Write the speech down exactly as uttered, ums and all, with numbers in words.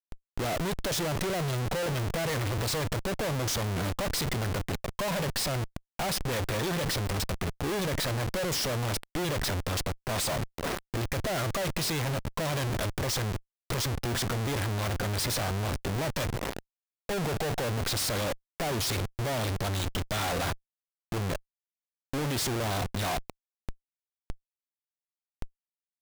Ja nyt tosiaan tilanne on kolmen kärjen osalta se, että kokoomus on kaksikymmentä pilkku kahdeksan, S D P yhdeksäntoista pilkku yhdeksän ja perussuomalaiset yhdeksäntoista tasan. Eli tämä on kaikki siihen kahden prosenttiyksikön virhemarkan sisään mahtu läpi. Onko kokoomuksessa jo täysi vaalipaniikki päällä, kun lumi sulaa ja